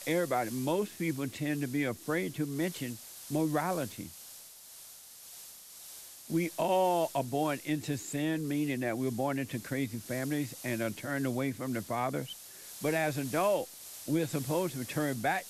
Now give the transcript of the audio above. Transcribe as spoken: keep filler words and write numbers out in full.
everybody, most people tend to be afraid to mention morality. We all are born into sin, meaning that we're born into crazy families and are turned away from the fathers. But as adults, we're supposed to turn back